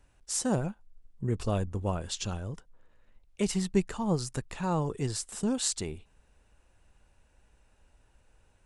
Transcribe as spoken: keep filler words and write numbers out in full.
"Sir," replied the wise child, "it is because the cow is thirsty."